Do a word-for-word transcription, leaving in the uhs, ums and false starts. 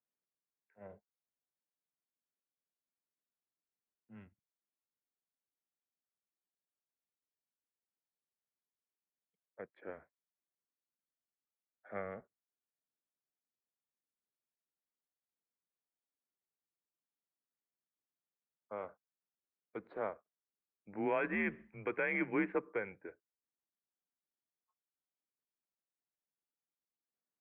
हाँ। हुँ। अच्छा। हाँ। हाँ। अच्छा, बुआ जी बताएँगी वही सब पहनते हैं?